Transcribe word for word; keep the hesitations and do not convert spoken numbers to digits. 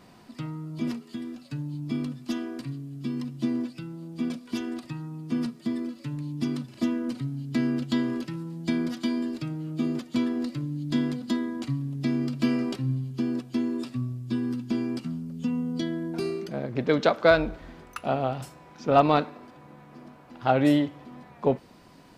Kita ucapkan uh, selamat Hari Kopi.